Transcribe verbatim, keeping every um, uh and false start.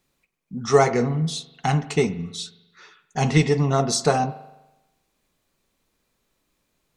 dragons and kings, and he didn't understand